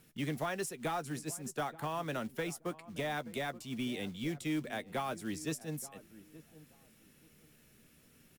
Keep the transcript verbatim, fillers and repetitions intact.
You can find us at gods resistance dot com and on Facebook, Gab, Gab T V, and YouTube at God's Resistance.